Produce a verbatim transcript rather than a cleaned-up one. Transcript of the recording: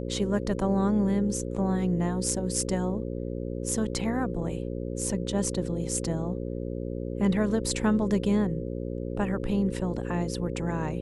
She looked at the long limbs lying now so still, so terribly, suggestively still, and her lips trembled again, but her pain-filled eyes were dry.